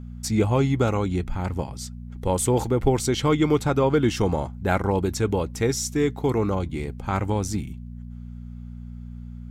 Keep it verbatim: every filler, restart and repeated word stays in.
توصیه‌هایی برای پرواز. پاسخ به پرسش‌های متداول شما در رابطه با تست کرونای پروازی.